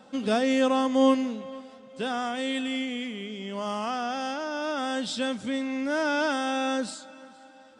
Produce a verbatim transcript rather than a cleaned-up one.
غير منتعل وعاش في الناس